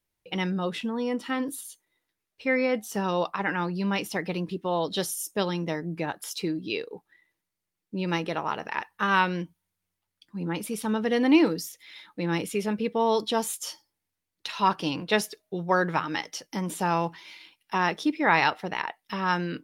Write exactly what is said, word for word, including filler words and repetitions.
an emotionally intense period. So I don't know, you might start getting people just spilling their guts to you. You might get a lot of that. Um, we might see some of it in the news. We might see some people just talking, just word vomit. And so uh, keep your eye out for that. Um,